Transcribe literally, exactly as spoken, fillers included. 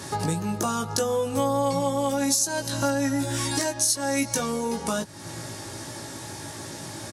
明白到愛失去，一切都不